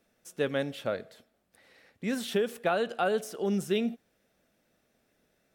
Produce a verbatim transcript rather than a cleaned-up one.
der Menschheit. Dieses Schiff galt als unsinkbar.